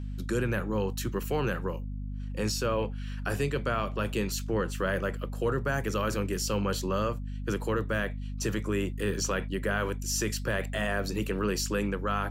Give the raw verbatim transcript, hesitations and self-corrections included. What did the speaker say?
good in that role to perform that role. And so I think about like in sports, right? Like a quarterback is always going to get so much love because a quarterback typically is like your guy with the six pack abs and he can really sling the rock.